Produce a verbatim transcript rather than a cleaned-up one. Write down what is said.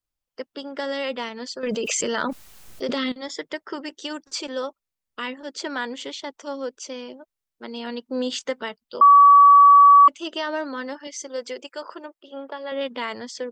একটা পিঙ্ক কালারের ডাইনোসর দেখছিলাম। তো ডাইনোসরটা খুবই কিউট ছিল, আর হচ্ছে মানুষের সাথেও হচ্ছে মানে অনেক মিশতে পারতো। এ থেকে আমার মনে হয়েছিল যদি কখনো পিঙ্ক কালারের ডাইনোসর